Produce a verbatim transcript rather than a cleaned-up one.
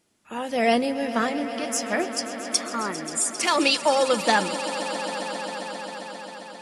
Are there anywhere Violet gets hurt? Tons. Tell me all of them!